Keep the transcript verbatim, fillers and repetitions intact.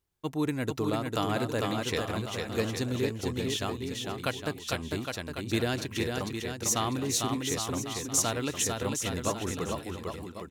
ൂരിനടുത്തുള്ള താരതരണി ക്ഷേത്രം, ഗഞ്ചമിലെ ഒഡീഷ, കട്ടക് ചണ്ഡി, ബിരാജ് ക്ഷേത്രം, സാമലേശ്വരി ക്ഷേത്രം, സരള ക്ഷേത്രം എന്നിവ ഉൾപ്പെടുന്നു.